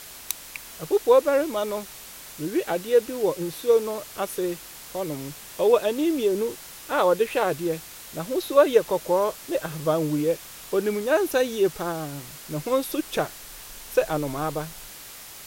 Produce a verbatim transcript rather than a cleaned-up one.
Afufuo barima no rewe adeɛ bi wɔ nsuo no ase hɔnom. Ɔwɔ ani mmienu a ɔde hwɛ adeɛ. N'ahosuo yɛ kɔkɔɔ ne ahabanwuiɛ. Onim nyansa yie paa. Ne ho nso twa sɛ anomaa aba.